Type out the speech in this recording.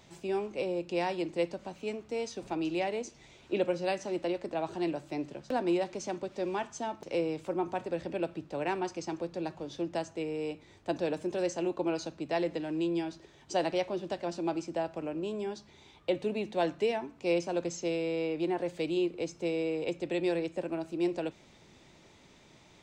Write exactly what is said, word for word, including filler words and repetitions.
eh, que hay entre estos pacientes, sus familiares y los profesionales sanitarios que trabajan en los centros. Las medidas que se han puesto en marcha eh, forman parte, por ejemplo, de los pictogramas que se han puesto en las consultas de tanto de los centros de salud como de los hospitales de los niños, o sea, en aquellas consultas que son más visitadas por los niños. El Tour Virtual T E A, que es a lo que se viene a referir este, este premio, este reconocimiento a los